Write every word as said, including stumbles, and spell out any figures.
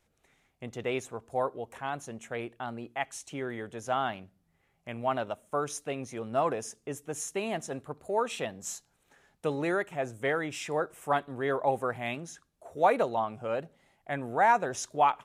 In today's report, we'll concentrate on the exterior design. And one of the first things you'll notice is the stance and proportions. The Lyriq has very short front and rear overhangs, quite a long hood, and rather squat